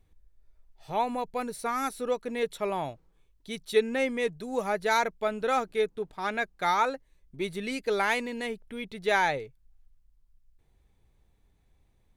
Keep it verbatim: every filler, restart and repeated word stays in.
हम अपन साँस रोकने छलहुँ कि चेन्नईमे दू हजार पन्द्रह के तूफानक काल बिजलीक लाइन नहि टूटि जाय।